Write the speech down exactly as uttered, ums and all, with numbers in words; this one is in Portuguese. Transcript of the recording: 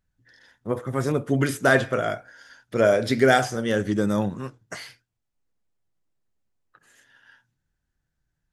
Eu vou ficar fazendo publicidade para para de graça na minha vida, não.